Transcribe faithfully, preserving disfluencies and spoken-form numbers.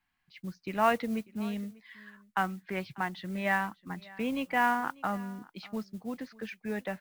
Ich muss die Leute mitnehmen, ähm, vielleicht manche mehr, manche weniger. Ähm, ich muss ein gutes Gespür dafür